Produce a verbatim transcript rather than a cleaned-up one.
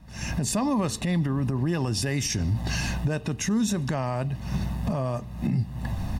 And some of us came to the realization that the truths of God uh,